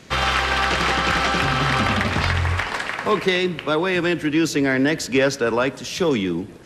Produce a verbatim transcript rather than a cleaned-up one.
Okay, by way of introducing our next guest, I'd like to show you